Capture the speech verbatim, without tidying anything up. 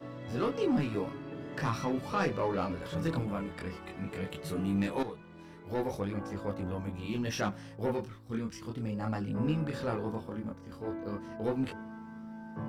זה לא דמיון, ככה הוא חי בעולם הזה. עכשיו זה כמובן מקרה, מקרה קיצוני מאוד. רוב החולים הפסיכוטיים לא מגיעים לשם, רוב החולים הפסיכוטיים אינם אלימים בכלל, רוב החולים הפסיכוטיים, רוב